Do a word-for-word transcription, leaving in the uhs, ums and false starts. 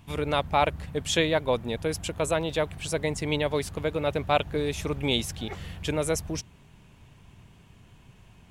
na park przy Jagodnie. To jest przekazanie działki przez Agencję Mienia Wojskowego na ten park śródmiejski, czy na zespół